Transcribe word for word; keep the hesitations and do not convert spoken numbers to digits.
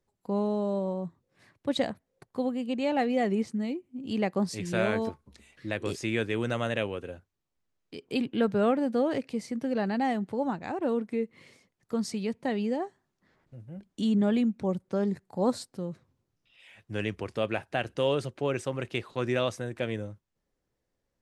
Co- Pucha, como que quería la vida Disney y la consiguió. Exacto. La Y, consiguió de una manera u otra. y- y lo peor de todo es que siento que la nana es un poco macabra porque consiguió esta vida Ujú. y no le importó el costo. No le importó aplastar todos esos pobres hombres que dejó tirados en el camino.